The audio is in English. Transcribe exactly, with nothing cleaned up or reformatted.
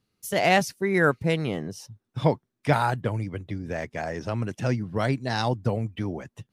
to ask for your opinions. Oh, God, don't even do that, guys. I'm going to tell you right now, don't do it.